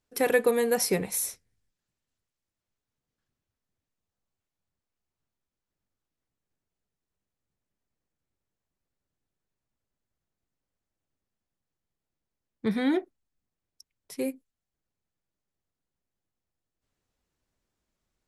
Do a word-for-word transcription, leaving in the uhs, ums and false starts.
Muchas recomendaciones. Ujú, sí.